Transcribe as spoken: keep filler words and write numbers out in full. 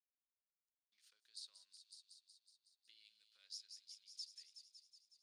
You focus on being the person that you need to be.